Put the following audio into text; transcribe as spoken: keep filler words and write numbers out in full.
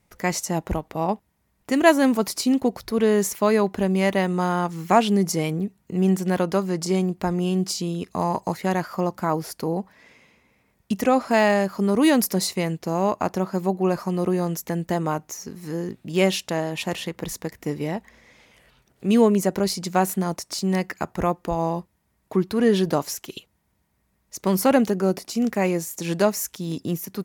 podcaście A propos. Tym razem w odcinku, który swoją premierę ma w ważny dzień, Międzynarodowy Dzień Pamięci o Ofiarach Holokaustu. I trochę honorując to święto, a trochę w ogóle honorując ten temat w jeszcze szerszej perspektywie, miło mi zaprosić Was na odcinek a propos kultury żydowskiej. Sponsorem tego odcinka jest Żydowski Instytut